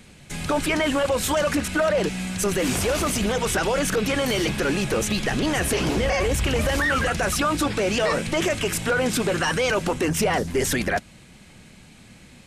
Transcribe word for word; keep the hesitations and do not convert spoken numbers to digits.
Confía en el nuevo Suerox Explorer. Sus deliciosos y nuevos sabores contienen electrolitos, vitaminas C y minerales que les dan una hidratación superior. Deja que exploren su verdadero potencial. Deshidratación.